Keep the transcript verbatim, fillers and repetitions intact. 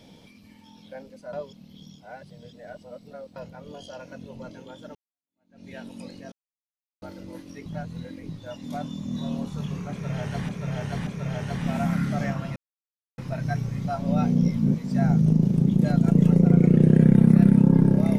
kan kesarau ah sini di asal kan masyarakat Kabupaten Pasar pada pihak kepolisian pada pemerintah sudah dapat mengusut tuntas terhadap terhadap terhadap para aktor yang menyebarkan berita hoax di Indonesia. Tiga, kami masyarakat Indonesia wow